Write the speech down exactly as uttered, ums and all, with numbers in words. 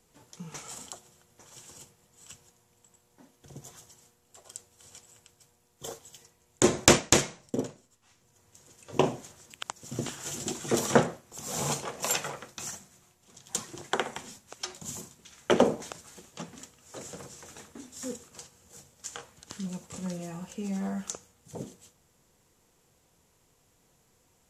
I'm going to put it out here.